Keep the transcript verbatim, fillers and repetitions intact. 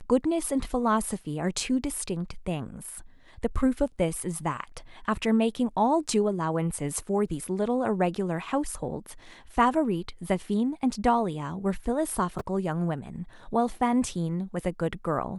Goodness and philosophy are two distinct things. The proof of this is that, after making all due allowances for these little irregular households, Favourite, Zéphine, and Dahlia were philosophical young women, while Fantine was a good girl.